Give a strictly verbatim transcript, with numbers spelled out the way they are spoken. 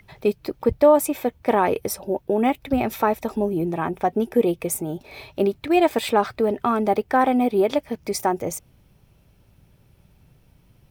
Die kwotasie verkry is honderdtweeënvyftig miljoen rand, wat nie korrek is nie. En die tweede verslag toon aan dat die kar in 'n redelike toestand is